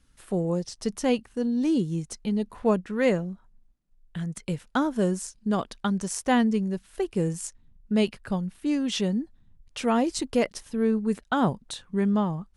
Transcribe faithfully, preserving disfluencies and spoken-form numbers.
forward to take the lead in a quadrille, and if others, not understanding the figures, make confusion, try to get through without remark.